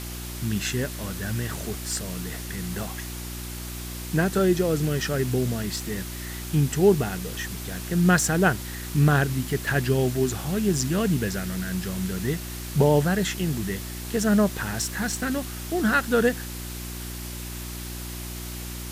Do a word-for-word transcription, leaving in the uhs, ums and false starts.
میشه آدم خودصالح پندار. نتایج آزمایش‌های بومایستر اینطور برداشت میکرد که مثلا مردی که تجاوزهای زیادی به زنان انجام داده باورش این بوده که زنها پست هستن و اون حق داره